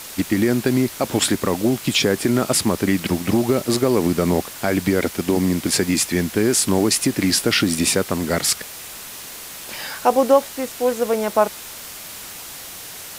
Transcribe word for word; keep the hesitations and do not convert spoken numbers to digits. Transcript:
эпилентами, а после прогулки тщательно осмотреть друг друга с головы до ног. Альберт Домнин при содействии эн тэ эс, новости триста шестьдесят, Ангарск. Об удобстве использования портала